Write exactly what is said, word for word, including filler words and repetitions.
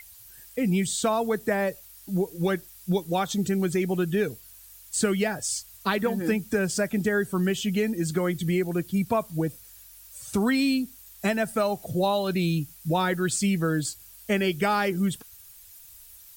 And you saw what that what what Washington was able to do. So, yes, I don't mm-hmm. think the secondary for Michigan is going to be able to keep up with three N F L quality wide receivers and a guy who's